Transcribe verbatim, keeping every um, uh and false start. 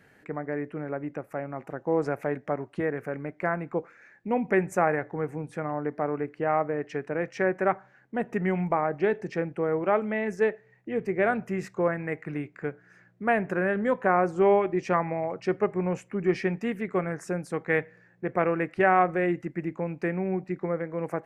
che magari tu nella vita fai un'altra cosa, fai il parrucchiere, fai il meccanico, non pensare a come funzionano le parole chiave, eccetera, eccetera, mettimi un budget, cento euro al mese, io ti garantisco N click. Mentre nel mio caso, diciamo, c'è proprio uno studio scientifico, nel senso che le parole chiave, i tipi di contenuti, come vengono fatti